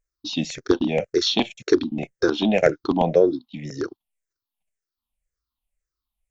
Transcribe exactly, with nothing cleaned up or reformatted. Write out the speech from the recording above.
Officier supérieur et chef du cabinet d'un général commandant de division.